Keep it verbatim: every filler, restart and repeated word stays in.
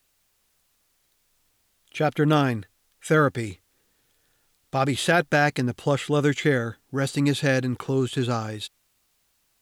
Chapter nine. Therapy. Bobby sat back in the plush leather chair, resting his head, and closed his eyes.